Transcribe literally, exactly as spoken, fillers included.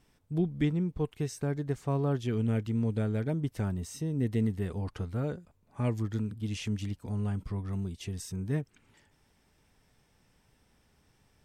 Bu benim podcastlerde defalarca önerdiğim modellerden bir tanesi. Nedeni de ortada. Harvard'ın girişimcilik online programı içerisinde